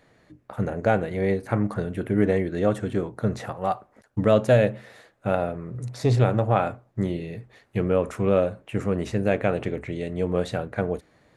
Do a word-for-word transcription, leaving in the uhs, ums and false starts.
很难干的，因为他们可能就对瑞典语的要求就更强了。我不知道在嗯新西兰的话，你有没有除了就是说你现在干的这个职业，你有没有想干过？